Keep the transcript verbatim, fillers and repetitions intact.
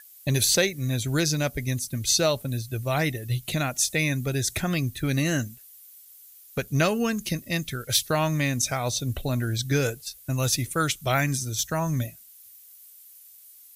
And if Satan has risen up against himself and is divided, he cannot stand, but is coming to an end. But no one can enter a strong man's house and plunder his goods, unless he first binds the strong man.